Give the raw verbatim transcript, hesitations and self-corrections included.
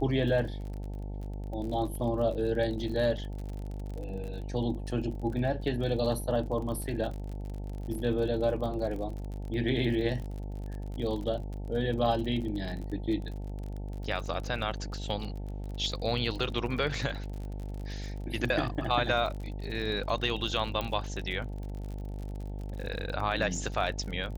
kuryeler, ondan sonra öğrenciler, çoluk çocuk, bugün herkes böyle Galatasaray formasıyla, biz de böyle gariban gariban yürüye yürüye yolda, öyle bir haldeydim yani, kötüydü. Ya zaten artık son işte on yıldır durum böyle. Bir de hala e, aday olacağından bahsediyor. E, hala istifa etmiyor.